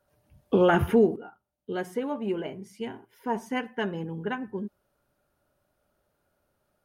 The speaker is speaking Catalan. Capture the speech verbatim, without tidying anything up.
La fuga, la seua violència, fa certament un gran contrast.